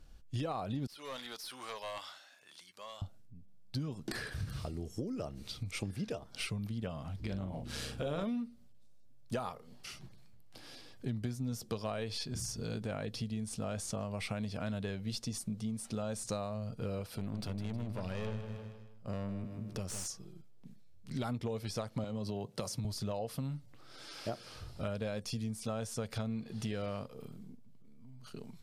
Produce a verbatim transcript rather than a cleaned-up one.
Ja, liebe Zuhörer, liebe Zuhörer, lieber Dirk. Hallo Roland, schon wieder. Schon wieder, genau. Ähm, ja, im Business-Bereich ist äh, der I T-Dienstleister wahrscheinlich einer der wichtigsten Dienstleister äh, für ein Unternehmen, weil ähm, das landläufig sagt man immer so, das muss laufen. Ja. Äh, der I T-Dienstleister kann dir